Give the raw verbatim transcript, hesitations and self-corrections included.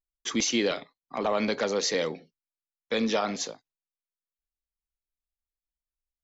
suïcida al davant de casa seu. Venjança.